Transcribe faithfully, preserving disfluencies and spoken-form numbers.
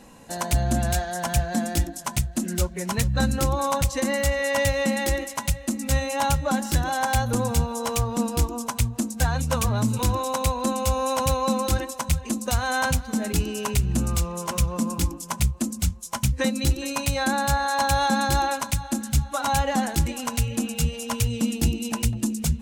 Lo que en esta noche me ha pasado, tanto amor y tanto cariño. Tenía para ti